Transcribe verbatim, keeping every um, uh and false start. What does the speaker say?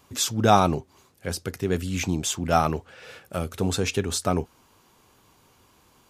v Súdánu, respektive v Jižním Súdánu. K tomu se ještě dostanu.